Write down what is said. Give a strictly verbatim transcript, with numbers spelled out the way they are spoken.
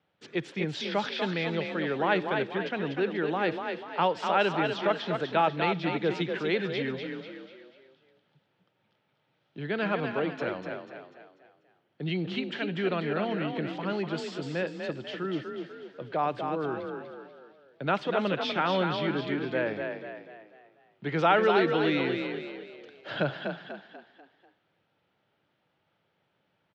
It's the instruction manual for your life, and if you're trying to live your life outside of the instructions that God made you because he created you, you're going to have a breakdown. And you can keep trying to do it on your own, or you can finally just submit to the truth of God's word. And that's what I'm going to challenge you to do today. Because I really believe